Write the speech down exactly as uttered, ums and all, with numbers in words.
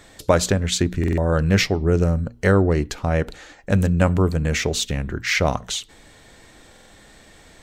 bystander C P R, initial rhythm, airway type, and the number of initial standard shocks.